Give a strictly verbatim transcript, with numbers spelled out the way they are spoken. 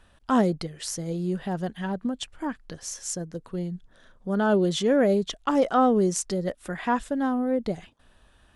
"I dare say you haven't had much practice," said the Queen. "When I was your age I always did it for half an hour a day."